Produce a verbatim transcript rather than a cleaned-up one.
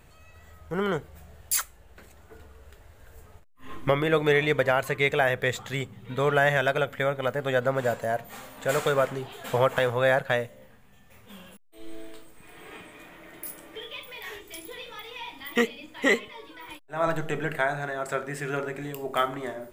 Manu Manu mummy लोग मेरे लिए बाजार से केक लाए हैं, पेस्ट्री दो लाए हैं, अलग अलग फ्लेवर का लाते हैं तो ज़्यादा मज़ा आता है यार। चलो कोई बात नहीं, बहुत टाइम हो गया यार खाए। वाला जो टेबलेट खाया था ना यार सर्दी सिर दर्द के लिए, वो काम नहीं आया।